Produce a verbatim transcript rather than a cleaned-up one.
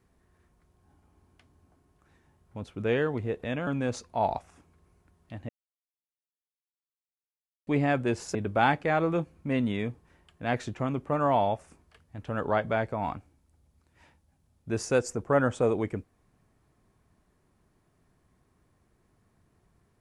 Once we're there, we hit enter and this off. And hit. We have this need to back out of the menu and actually turn the printer off and turn it right back on. This sets the printer so that we can